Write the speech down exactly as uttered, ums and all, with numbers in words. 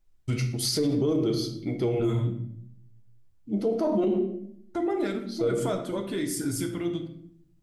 do tipo cem bandas, então, Aham. então tá bom, Tá maneiro, de sabe? fato, ok. Ser, ser produtor.